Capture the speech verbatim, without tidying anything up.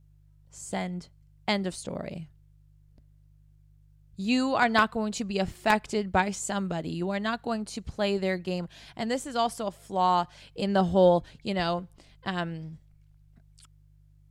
Send. End of story. You are not going to be affected by somebody. You are not going to play their game. And this is also a flaw in the whole, you know, um,